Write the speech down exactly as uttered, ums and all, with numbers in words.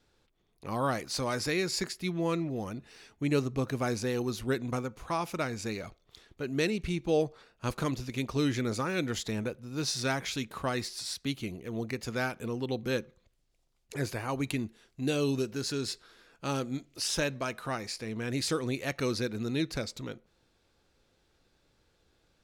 All right, so Isaiah sixty-one one, we know the book of Isaiah was written by the prophet Isaiah, but many people have come to the conclusion, as I understand it, that this is actually Christ speaking, and we'll get to that in a little bit as to how we can know that this is um, said by Christ, amen. He certainly echoes it in the New Testament.